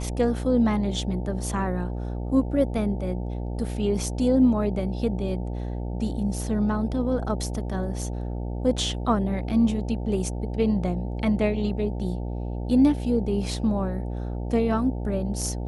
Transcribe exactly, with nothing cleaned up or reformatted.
skillful management of Sarah, who pretended to feel still more than he did the insurmountable obstacles which honor and duty placed between them and their liberty. In a few days more, the young prince